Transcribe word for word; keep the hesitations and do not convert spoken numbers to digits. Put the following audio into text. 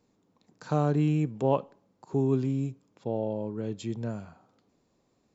Carli bought for Reginal